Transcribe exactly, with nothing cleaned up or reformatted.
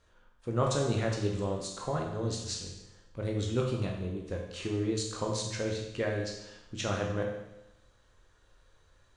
For not only had he advanced quite noiselessly, but he was looking at me with that curious, concentrated gaze which I had met